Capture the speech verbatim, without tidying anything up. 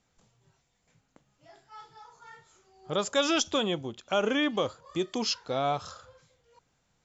расскажи что нибудь о рыбах петушках